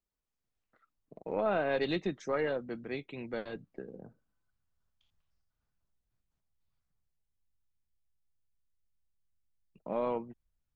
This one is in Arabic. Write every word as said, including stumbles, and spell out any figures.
هو ريليتد شوية ببريكنج باد. اه